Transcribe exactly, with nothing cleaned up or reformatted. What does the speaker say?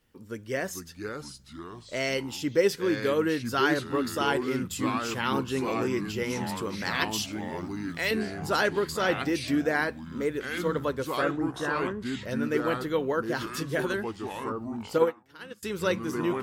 The Guest. The Guest, yes. And she basically and goaded Xia Brookside into Xia challenging Aaliyah James to a match. And Xia Brookside did do that, made it sort of like a friendly challenge, and then they went to go work out together. So it kind of seems like this new